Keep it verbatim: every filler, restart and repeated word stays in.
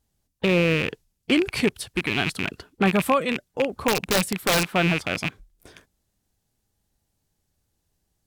øh, indkøbt begyndereinstrument. Man kan få en OK plastikfløjte for en halvtredser.